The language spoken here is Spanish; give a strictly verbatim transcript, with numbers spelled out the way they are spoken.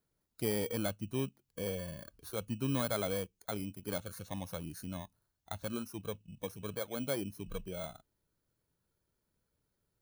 que en la actitud, eh, su actitud no era la de alguien que quiere hacerse famoso allí, sino hacerlo en su pro- por su propia cuenta y en su propia